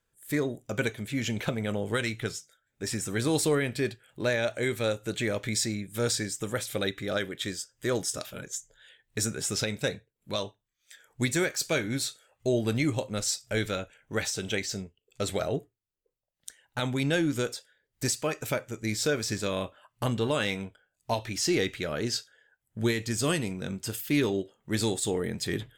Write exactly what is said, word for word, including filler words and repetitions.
feel a bit of confusion coming in already, because this is the resource-oriented layer over the gRPC versus the RESTful A P I, which is the old stuff. And it's, isn't this the same thing? Well, we do expose all the new hotness over REST and JSON as well. And we know that despite the fact that these services are underlying R P C A P Is, we're designing them to feel resource-oriented